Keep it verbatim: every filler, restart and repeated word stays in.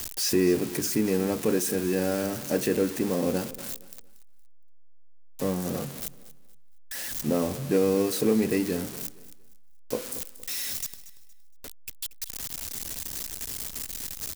Sí, porque es que vinieron a aparecer ya ayer a última hora. Ajá. No, yo solo miré y ya.